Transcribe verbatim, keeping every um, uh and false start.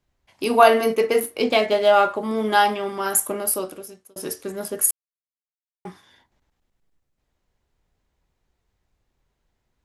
Igualmente, pues ella ya lleva como un año más con nosotros, entonces pues nos extraña.